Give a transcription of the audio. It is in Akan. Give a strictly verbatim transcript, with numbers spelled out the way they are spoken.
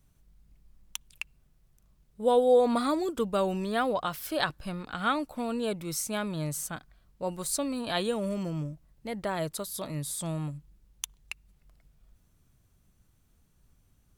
Wɔwoo Mahamudu Bawumia wɔ afe apem ahankron ne aduosia mmiɛnsa wɔ bosome Ayɛwohu mu ne da a ɛtɔ so nson mu.